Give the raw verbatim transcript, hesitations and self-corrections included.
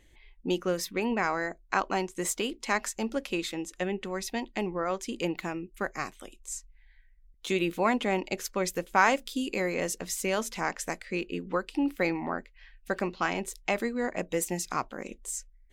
Miklos Ringbauer outlines the state tax implications of endorsement and royalty income for athletes. Judy Vorndren explores the five key areas of sales tax that create a working framework for compliance everywhere a business operates.